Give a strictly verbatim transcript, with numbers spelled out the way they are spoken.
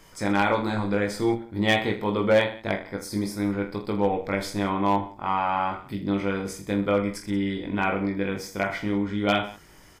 národného dresu v nejakej podobe, tak si myslím, že toto bolo presne ono a vidno, že si ten belgický národný dres strašne užíva.